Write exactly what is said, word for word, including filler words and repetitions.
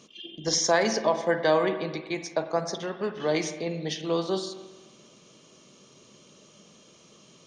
The size of her dowry indicates a considerable rise in Michelozzo's